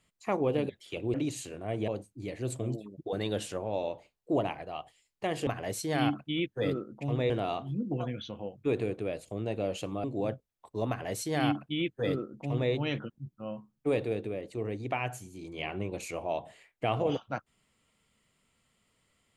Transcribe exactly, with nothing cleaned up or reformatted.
泰国这个铁路历史呢，也也是从英哦，国那个时候过来的，但是马来西亚第第一对次成为攻了，英国那个时候，对对对，从那个什么英国和马来西亚第第一对次成为，工工业革命的时候，对对对，就是一八几几年那个时候，然后呢。哇，那